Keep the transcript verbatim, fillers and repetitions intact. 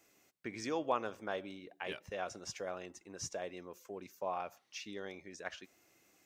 because you're one of maybe eight thousand yeah. Australians in a stadium of forty-five cheering who's actually